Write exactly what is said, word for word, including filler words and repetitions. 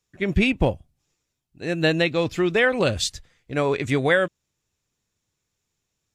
people. And then they go through their list. You know, if you wear